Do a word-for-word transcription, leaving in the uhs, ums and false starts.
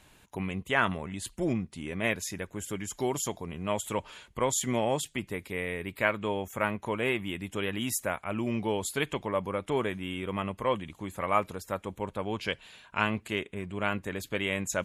Commentiamo gli spunti emersi da questo discorso con il nostro prossimo ospite, che è Riccardo Francolevi, editorialista, a lungo stretto collaboratore di Romano Prodi, di cui fra l'altro è stato portavoce anche durante l'esperienza